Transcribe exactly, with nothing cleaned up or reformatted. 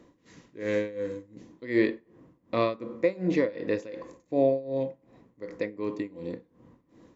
Then okay wait. Uh the bench right there's like four rectangle thing on it.